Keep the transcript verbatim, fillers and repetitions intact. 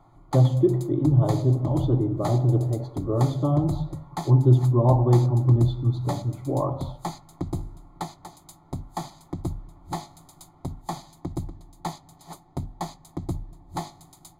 Das Stück beinhaltet außerdem weitere Texte Bernsteins und des Broadway-Komponisten Stephen Schwartz.